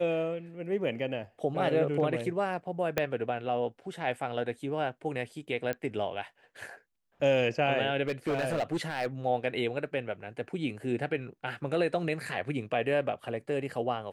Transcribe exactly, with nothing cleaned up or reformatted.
เออมันไม่เหมือนกันน่ะผมเอออาจจะแล้วดูทำไมผมอาจจะคิดว่าเพราะบอยแบนด์ปัจจุบันเราผู้ชายฟังเราจะคิดว่าพวกเนี้ยขี้เก๊กและติดหลอกอะ เออใช่ใช่ไหมมันจะเป็นฟิลใช่นั้นสำหรับผู้ชายมองกันเองมันก็จะเป็นแบบนั้นแต่ผู้หญิงคือถ้าเป็นอ่ะมันก็เลยต้องเน้นขายผู้หญิงไปด้วยแบบคาแรคเตอร์ที่เขาวาง